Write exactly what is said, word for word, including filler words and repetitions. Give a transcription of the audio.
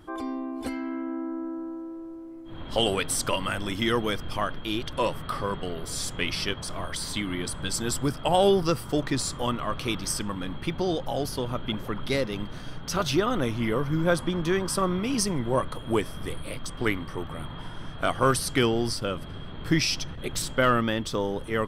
Hello, it's Scott Manley here with part eight of Kerbal Spaceships Are Serious Business. With all the focus on Arkady Zimmerman, people also have been forgetting Tatiana here, who has been doing some amazing work with the X-Plane program. Uh, her skills have pushed experimental air